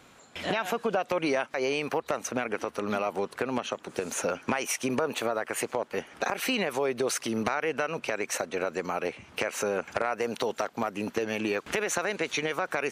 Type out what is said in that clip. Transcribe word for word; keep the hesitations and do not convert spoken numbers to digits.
Ne-am făcut datoria. E important să meargă toată lumea la vot, că numai așa putem să mai schimbăm ceva dacă se poate. Ar fi nevoie de o schimbare, dar nu chiar exagerat de mare. Chiar să radem tot acum din temelie. Trebuie să avem pe cineva care